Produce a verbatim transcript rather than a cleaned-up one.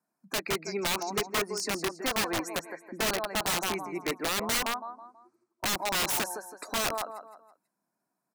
Také dimanche, les positions de terroristes dans les provinces di Bédouin en France. trois